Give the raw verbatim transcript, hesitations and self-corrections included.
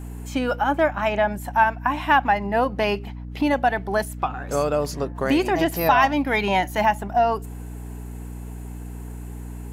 To other items, um, I have my no-bake peanut butter bliss bars. Oh, those look great. These are Thank just you. five ingredients. It has some oats,